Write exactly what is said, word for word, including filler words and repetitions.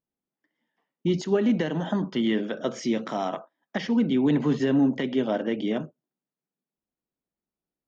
Yettwali Dda Lmulud Ṭṭiyyeb ad s-yeqqar: Acu i d-yewwin bu uzamum-agi ɣer dagi?